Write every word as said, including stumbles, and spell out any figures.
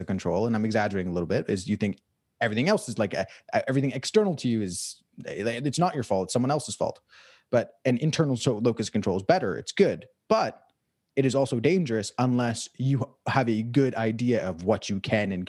control, and I'm exaggerating a little bit, is you think everything else is like, a, everything external to you is, it's not your fault, it's someone else's fault. But an internal locus of control is better, it's good, but it is also dangerous unless you have a good idea of what you can and